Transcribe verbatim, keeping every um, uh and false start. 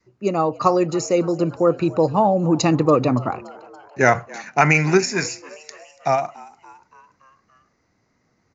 you know, colored, disabled, and poor people home who tend to vote Democratic. Yeah. I mean, this is, uh,